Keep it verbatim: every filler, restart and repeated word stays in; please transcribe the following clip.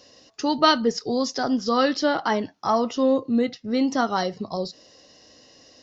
Oktober bis Ostern sollte ein Auto mit Winterreifen ausfallen.